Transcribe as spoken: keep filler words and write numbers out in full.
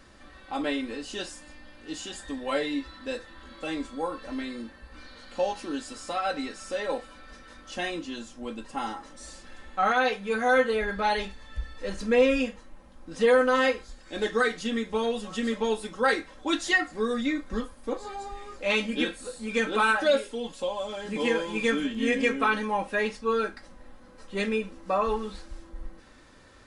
I mean, it's just it's just the way that things work. I mean, culture and society itself changes with the times. All right, you heard it, everybody. It's me, Zero Knight, and the great Jimmy Bowles, and Jimmy Bowles the Great. Whichever you prefer. And you can it's, you can find stressful time. You can you can you can find him on Facebook, Jimmy Bowles.